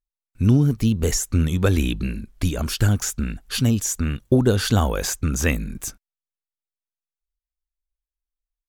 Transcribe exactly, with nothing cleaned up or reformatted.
Nur die Besten überleben, die am stärksten, schnellsten oder schlauesten sind.